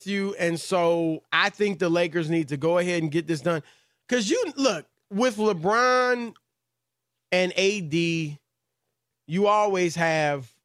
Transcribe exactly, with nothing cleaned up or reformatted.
you. And so I think the Lakers need to go ahead and get this done. Because you look, with LeBron and A D, you always have